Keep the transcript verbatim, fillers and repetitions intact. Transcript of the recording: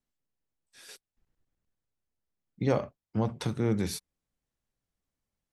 いや、全くです。